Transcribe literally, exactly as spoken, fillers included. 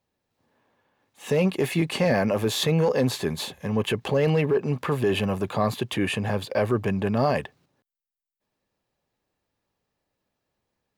Think, if you can, of a single instance in which a plainly written provision of the Constitution has ever been denied.